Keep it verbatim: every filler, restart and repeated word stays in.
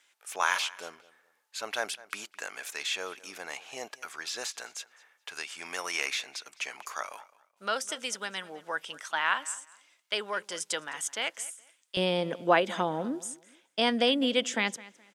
flashed them, sometimes beat them if they showed even a hint of resistance to the humiliations of Jim Crow. Most of these women were working class. They worked as domestics in white homes, and they needed transport.